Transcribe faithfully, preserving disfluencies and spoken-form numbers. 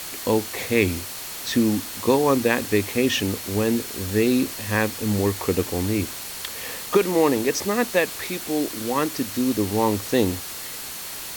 okay to go on that vacation when they have a more critical need. Good morning. It's not that people want to do the wrong thing.